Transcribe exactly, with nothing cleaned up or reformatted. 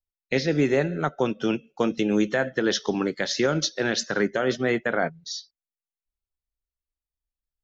És evident la continuïtat de les comunicacions en els territoris mediterranis.